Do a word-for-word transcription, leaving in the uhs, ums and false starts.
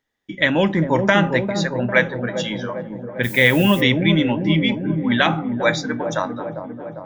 È molto importante che sia completo e preciso, perché è uno dei primi motivi per cui l'app può essere bocciata.